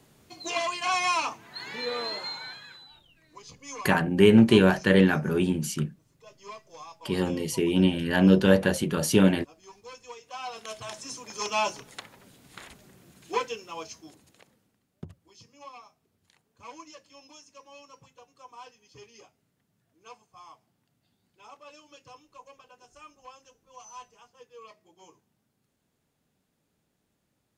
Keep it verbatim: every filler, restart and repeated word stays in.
Candente va a estar en la provincia, que es donde se viene dando toda esta situación. Kauli ya kiongozi kama wewe unapoitamka mahali ni sheria. Ninavyofahamu. Na hapa leo umetamka kwamba dada zangu waanze kupewa hati hasa eneo la mgogoro.